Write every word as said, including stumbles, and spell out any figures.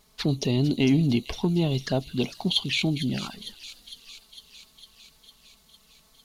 fontaine est une des premières étapes de la construction du Mirail.